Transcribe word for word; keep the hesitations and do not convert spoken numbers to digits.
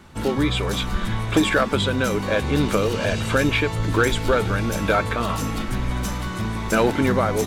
resource, please drop us a note at info at friendship grace brethren dot com. Now open your Bible